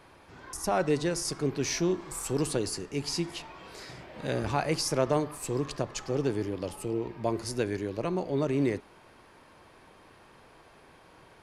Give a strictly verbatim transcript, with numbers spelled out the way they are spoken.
Sadece sıkıntı şu, soru sayısı eksik. Ee, ha ekstradan soru kitapçıkları da veriyorlar, soru bankası da veriyorlar ama onlar yine